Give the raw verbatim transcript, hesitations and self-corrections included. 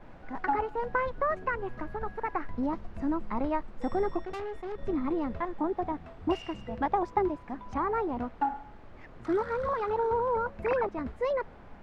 あかり先輩、どうしたんですかその姿。いや、その、あれや、そこの黒板にスイッチがあるやん。あ、ほんとだ。もしかして、また押したんですか？しゃあないやろ。その反応やめろー。ついなちゃん、ついな。